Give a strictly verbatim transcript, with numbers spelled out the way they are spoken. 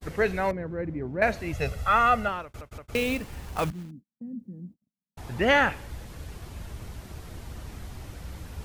The prison element ready to be arrested. He says, I'm not afraid of being sentenced to death.